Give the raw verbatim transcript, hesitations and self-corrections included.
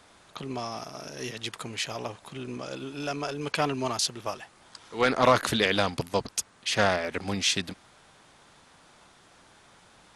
كل ما يعجبكم إن شاء الله، كل ما المكان المناسب لفالح. وين أراك في الإعلام بالضبط؟ شاعر، منشد؟